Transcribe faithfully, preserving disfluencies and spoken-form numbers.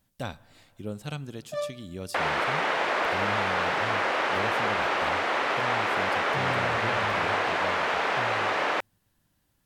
이런 사람들의 추측이 이어지면서 다른 하나는 내가 쓴 것 같다.